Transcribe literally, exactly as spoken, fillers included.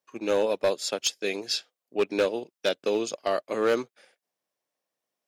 who know about such things would know that those are Urim